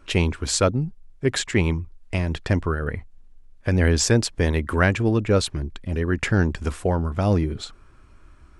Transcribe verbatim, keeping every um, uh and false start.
Change was sudden, extreme, and temporary, and there has since been a gradual adjustment and a return to the former values.